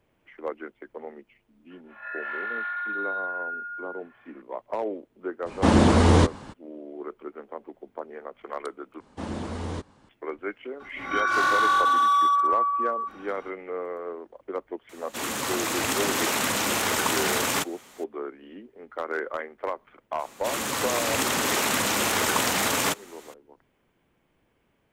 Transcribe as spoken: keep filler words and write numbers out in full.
și la agenții economici din comună și la, la Romsilva. Au degajat cu reprezentantul Companiei Naționale de Drum și iată s-a restabilit circulația, iar în uh, aproximativ douăzeci de gospodării în care a intrat apa, s-a